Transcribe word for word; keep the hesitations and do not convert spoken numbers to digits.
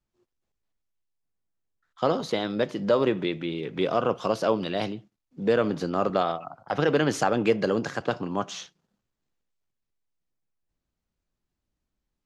خلاص يعني دلوقتي الدوري بي بي بيقرب خلاص قوي من الاهلي. بيراميدز النهارده على فكره بيراميدز تعبان جدا لو انت خدت بالك من الماتش.